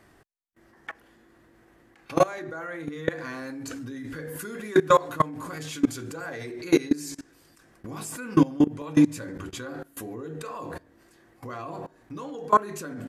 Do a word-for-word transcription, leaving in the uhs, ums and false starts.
Hi, Barry here, and the pet foodier dot com question today is, what's the normal body temperature for a dog? Well, normal body temp